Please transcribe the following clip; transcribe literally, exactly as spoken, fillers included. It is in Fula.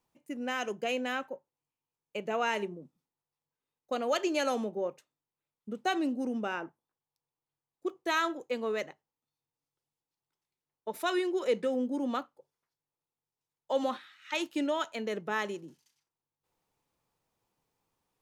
tirnaɗo gaynako e dawali mum kono waɗi nyalawma goto ndu tami nguru mbaalu kuttangu e ngo weɗa o fawi ngu e dow nguru makko omo haykino e nder baali ɗi